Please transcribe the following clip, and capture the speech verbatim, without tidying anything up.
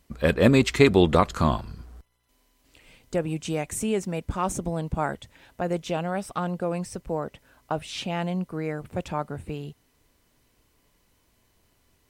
at m h cable dot com. W G X C is made possible in part by the generous ongoing support of Shannon Greer Photography.